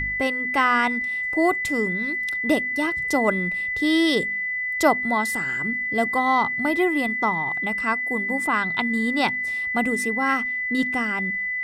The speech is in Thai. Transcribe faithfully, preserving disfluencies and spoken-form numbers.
เป็นการพูดถึงเด็กยากจนที่จบม.สาม แล้วก็ไม่ได้เรียนต่อนะคะคุณผู้ฟังอันนี้เนี่ยมาดูซิว่ามีการ